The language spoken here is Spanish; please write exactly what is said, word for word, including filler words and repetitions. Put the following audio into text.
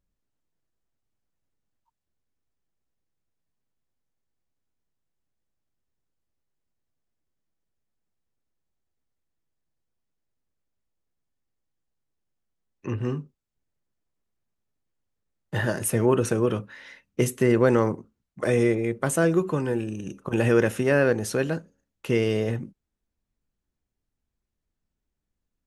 Ujú. Ajá, seguro, seguro. Este, bueno, eh, pasa algo con el, con la geografía de Venezuela que